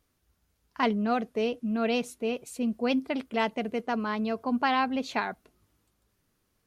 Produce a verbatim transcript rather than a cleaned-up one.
Al norte-noreste se encuentra el cráter de tamaño comparable Sharp.